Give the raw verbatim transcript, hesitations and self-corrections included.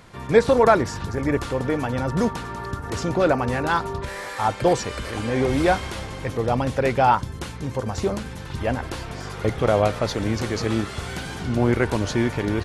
Néstor Morales es el director de Mañanas Blue. De cinco de la mañana a doce del mediodía, el programa entrega información y análisis. Héctor Abad Pasolini, que es el muy reconocido y querido